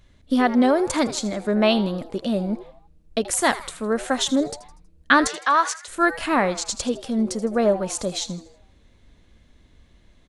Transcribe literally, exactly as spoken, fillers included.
He had no intention of remaining at the inn, except for refreshment, and he asked for a carriage to take him to the railway station.